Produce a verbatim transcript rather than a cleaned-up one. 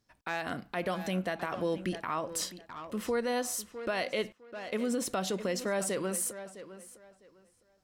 Um, I don't think that that will be out before this, but it it was a special place for us. It was